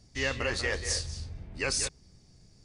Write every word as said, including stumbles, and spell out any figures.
И образец. Я